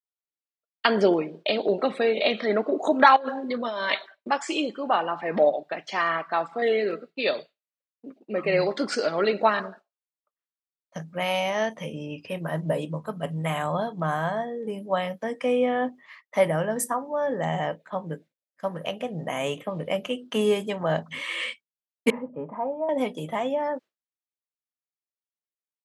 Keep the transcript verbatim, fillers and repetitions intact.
Ăn rồi, em uống cà phê em thấy nó cũng không đau, nhưng mà bác sĩ thì cứ bảo là phải bỏ cả trà, cà phê rồi các kiểu. Mấy cái đấy có thực sự là nó liên quan không? Thật ra á, thì khi mà em bị một cái bệnh nào á, mà á liên quan tới cái á, thay đổi lối sống á, là không được không được ăn cái này, không được ăn cái kia, nhưng mà chị thấy á, theo chị thấy á